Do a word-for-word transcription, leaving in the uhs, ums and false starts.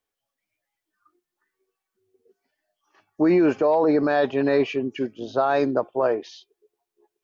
We used all the imagination to design the place.